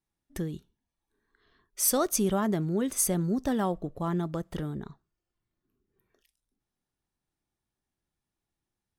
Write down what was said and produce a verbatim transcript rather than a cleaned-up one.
Tâi. Soții roade mult se mută la o cucoană bătrână.